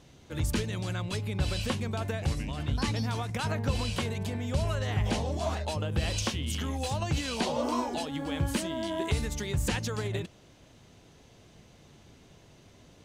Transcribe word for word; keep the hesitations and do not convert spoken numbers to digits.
Really spinning when I'm waking up and thinking about that money. money and how I gotta go and get it. Give me all of that. All of what? All of that shit. Screw all of you. All, of all you M Cs. The industry is saturated.